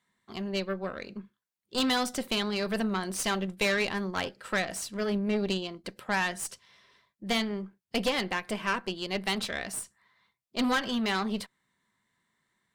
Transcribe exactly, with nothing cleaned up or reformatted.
and they were worried. Emails to family over the months sounded very unlike Chris, really moody and depressed. Then, again, back to happy and adventurous. In one email, he told